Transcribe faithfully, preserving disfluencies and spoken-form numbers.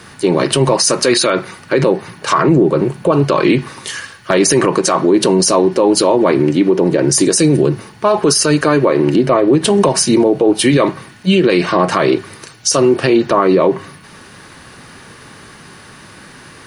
認為中國實際上喺度袒護緊軍隊。喺星期六嘅集會仲受到咗維吾爾活動人士嘅聲援，包括世界維吾爾大會中國事務部主任伊利夏提，身披帶有